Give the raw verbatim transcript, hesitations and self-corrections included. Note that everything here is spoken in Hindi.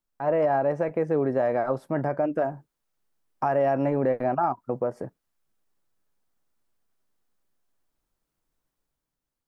अरे यार ऐसा कैसे उड़ जाएगा, उसमें ढक्कन तो है। अरे यार नहीं उड़ेगा ना ऊपर से।